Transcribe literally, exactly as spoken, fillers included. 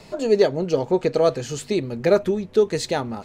Oggi vediamo un gioco che trovate su Steam gratuito che si chiama